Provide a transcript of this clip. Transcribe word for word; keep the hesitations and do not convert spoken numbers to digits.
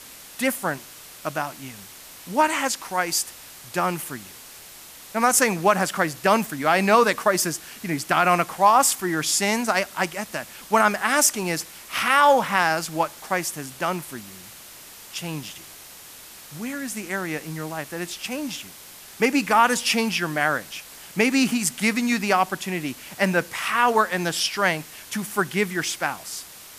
different about you? What has Christ done for you? I'm not saying what has Christ done for you. I know that Christ has, you know, he's died on a cross for your sins. I, I get that. What I'm asking is, how has what Christ has done for you changed you? Where is the area in your life that it's changed you? Maybe God has changed your marriage. Maybe he's given you the opportunity and the power and the strength to forgive your spouse.